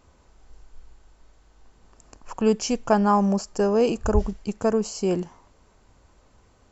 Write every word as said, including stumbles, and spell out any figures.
включи канал муз тв и карусель